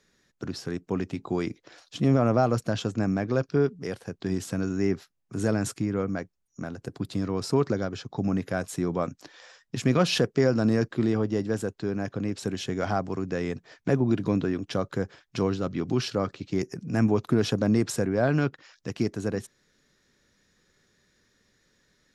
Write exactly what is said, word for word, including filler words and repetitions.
brüsszeli politikóig. És nyilván a választás az nem meglepő, érthető, hiszen ez az év Zelenszkijről, meg mellette Putyinról szólt, legalábbis a kommunikációban. És még az se példa nélküli, hogy egy vezetőnek a népszerűsége a háború idején megugrik, gondoljunk csak George W. Bushra, aki nem volt különösebben népszerű elnök, de kétezer-egy